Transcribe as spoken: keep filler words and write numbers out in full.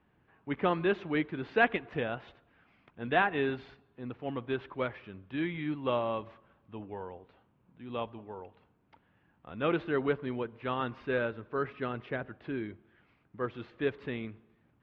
We come this week to the second test, and that is in the form of this question: do you love the world? Do you love the world? Uh, notice there with me what John says in First John chapter two, verses fifteen